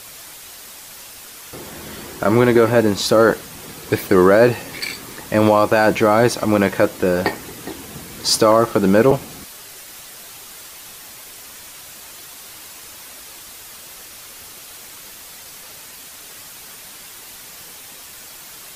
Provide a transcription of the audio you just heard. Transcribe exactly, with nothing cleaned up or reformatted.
I'm going to go ahead and start with the red, and while that dries I'm going to cut the star for the middle.